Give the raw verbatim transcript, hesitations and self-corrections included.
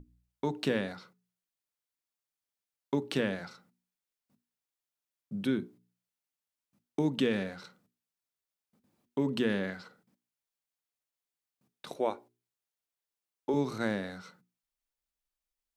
Au Caire. Au Caire. deux. Au Guerre. Au Guerre. trois. Horaire.